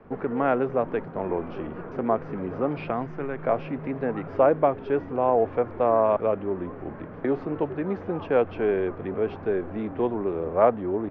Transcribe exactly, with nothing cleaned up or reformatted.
mai ales la tehnologii. Să maximizăm șansele ca și tinerii să aibă acces la oferta radioului public. Eu sunt optimist în ceea ce privește viitorul radioului.